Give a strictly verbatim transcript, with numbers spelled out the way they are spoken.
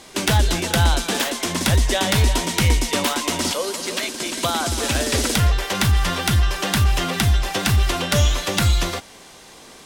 काली रात है, ढल जाएगी ये जवानी, सोचने की बात है।